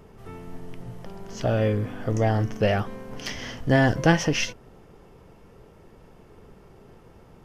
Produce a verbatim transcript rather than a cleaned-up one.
So around there. Now that's actually